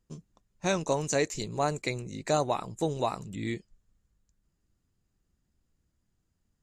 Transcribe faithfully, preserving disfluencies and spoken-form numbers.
香港仔田灣徑而家橫風橫雨